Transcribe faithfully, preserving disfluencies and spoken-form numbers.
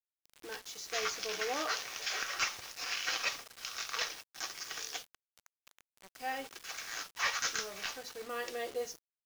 match your space above a lot. Okay, more of a twist. We might make this